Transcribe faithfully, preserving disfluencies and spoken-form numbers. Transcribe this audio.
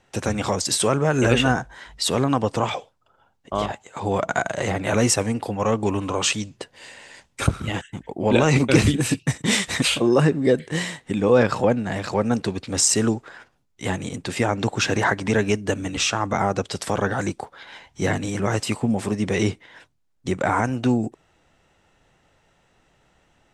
حتة تانية خالص. السؤال بقى يا اللي باشا. انا السؤال اللي انا بطرحه، اه. يعني هو يعني أليس منكم رجل رشيد؟ يعني لا، والله بجد. مفيش. والله بجد. اللي هو يا اخوانا، يا اخوانا انتوا بتمثلوا، يعني انتوا في عندكم شريحة كبيرة جدا من الشعب قاعدة بتتفرج عليكم. يعني الواحد فيكم المفروض يبقى ايه؟ يبقى عنده